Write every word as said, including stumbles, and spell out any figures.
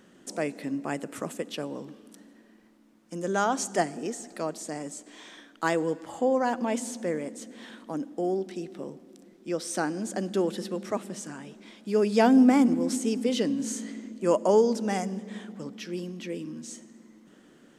spoken by the prophet Joel. In the last days, God says, I will pour out my spirit on all people. Your sons and daughters will prophesy. Your young men will see visions. Your old men will dream dreams.